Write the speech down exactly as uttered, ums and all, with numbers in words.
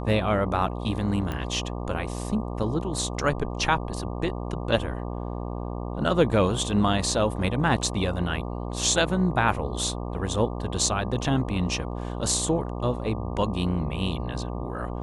They are about evenly matched, but I think the little striped chap is a bit the better. Another ghost and myself made a match the other night. Seven battles, the result to decide the championship. A sort of a bugging main, as it were.